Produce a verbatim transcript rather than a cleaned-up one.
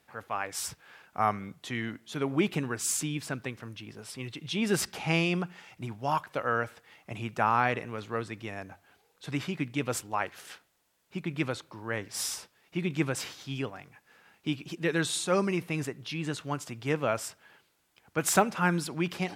sacrifice um, to so that we can receive something from Jesus. You know, J- Jesus came and he walked the earth and he died and was rose again so that he could give us life. He could give us grace. He could give us healing. He, he, there's so many things that Jesus wants to give us, but sometimes we can't